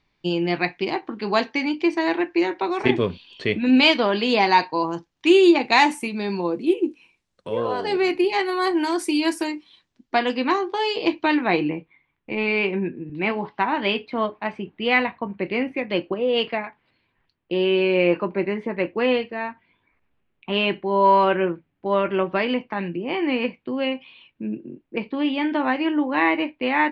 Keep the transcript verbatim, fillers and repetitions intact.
ni respirar, porque igual tenés que saber respirar para Sí, correr. pues, sí. Me dolía la costilla, casi me morí. Yo de Oh, metida nomás, no, si yo soy, para lo que más doy es para el baile. Eh, me gustaba, de hecho, asistía a las competencias de cueca, eh, competencias de cueca, eh, por, por los bailes también. eh, estuve, mm, estuve yendo a varios lugares, teatros.